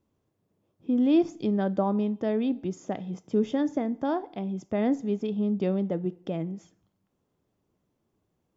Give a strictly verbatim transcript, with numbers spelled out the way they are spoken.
he lives in a dormitory beside his tuition centre and his parents visit him during the weekends